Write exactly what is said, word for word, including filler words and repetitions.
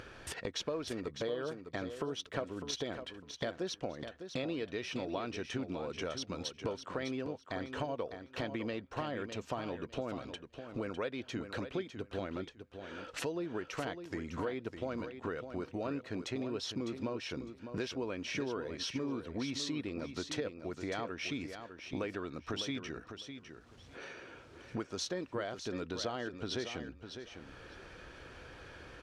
exposing the bare and first covered stent. At this point, any additional longitudinal adjustments, both cranial and caudal, can be made prior to final deployment. When ready to complete deployment, fully retract the gray deployment grip with one continuous smooth motion. This will ensure a smooth reseating of the tip with the outer sheath later in the procedure. With the stent graft in the desired position,